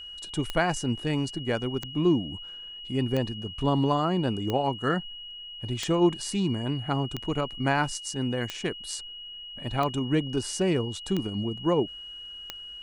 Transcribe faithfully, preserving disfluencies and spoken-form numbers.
to fasten things together with glue. He invented the plumb line and the auger, and he showed seamen how to put up masts in their ships, and how to rig the sails to them with rope.